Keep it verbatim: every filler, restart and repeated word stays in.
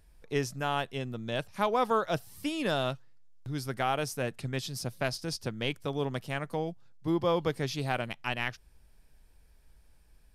is not in the myth. However, Athena, who's the goddess that commissions Hephaestus to make the little mechanical bubo because she had an, an actual